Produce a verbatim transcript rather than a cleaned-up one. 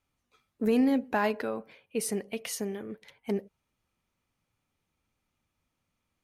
Winnebago is an exonym, and